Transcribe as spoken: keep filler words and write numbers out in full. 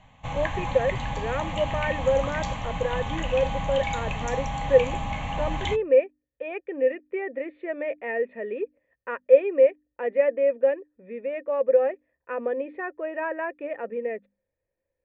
कोसीकर राम गोपाल वर्मा अपराधी वर्ग पर आधारित फिल्म कंपनी में एक नृत्य दृश्य में आयल छली आ एहि में अजय देवगन, विवेक ओबरॉय आ मनीषा कोइराला के अभिनय।